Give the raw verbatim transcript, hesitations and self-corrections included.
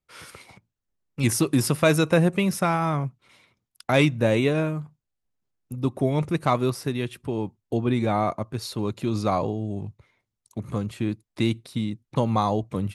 Isso, isso faz até repensar a ideia do quão aplicável seria, tipo, obrigar a pessoa que usar o, o punch ter que tomar o punch